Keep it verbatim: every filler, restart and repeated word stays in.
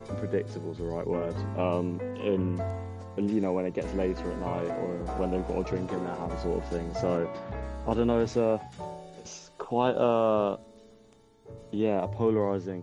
Unpredictable is the right word. Um, in, you know, when it gets later at night or when they've got a drink in their hand, sort of thing. So, I don't know, it's a, it's quite a, yeah, a polarizing